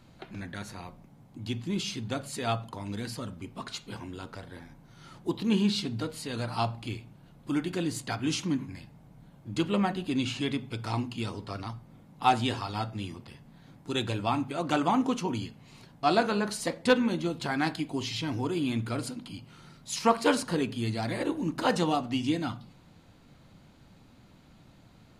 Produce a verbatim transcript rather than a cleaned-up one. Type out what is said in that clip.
नड्डा साहब, जितनी शिद्दत से आप कांग्रेस और विपक्ष पे हमला कर रहे हैं, उतनी ही शिद्दत से अगर आपके पॉलिटिकल इस्टेब्लिशमेंट ने डिप्लोमेटिक इनिशिएटिव पे काम किया होता ना, आज ये हालात नहीं होते। पूरे गलवान पे, और गलवान को छोड़िए, अलग अलग सेक्टर में जो चाइना की कोशिशें हो रही हैं इनकर्सन की, स्ट्रक्चर्स खड़े किए जा रहे हैं, अरे उनका जवाब दीजिए ना।